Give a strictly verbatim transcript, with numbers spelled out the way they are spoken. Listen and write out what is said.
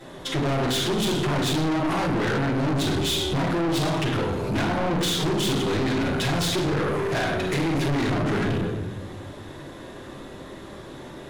About exclusive pricing on eyewear and lenses. Michael's Optical, now exclusively in Atascadero at eighty-three hundred.